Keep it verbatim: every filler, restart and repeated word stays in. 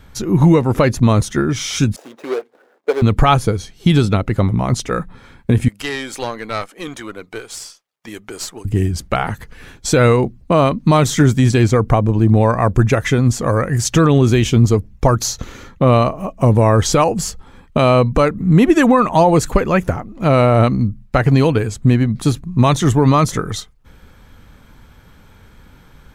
So whoever fights monsters should see to it that in the process, he does not become a monster. And if you gaze long enough into an abyss, the abyss will gaze back. So uh, monsters these days are probably more our projections, our externalizations of parts uh, of ourselves. Uh, but maybe they weren't always quite like that um, back in the old days. Maybe just monsters were monsters.